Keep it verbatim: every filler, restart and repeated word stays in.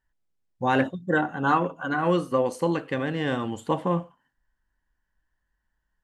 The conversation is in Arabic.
وعلى فكرة، انا عاو- انا عاوز اوصل لك كمان يا مصطفى